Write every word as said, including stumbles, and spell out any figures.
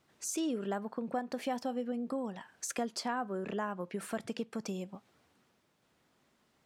Sì, urlavo con quanto fiato avevo in gola, scalciavo e urlavo più forte che potevo.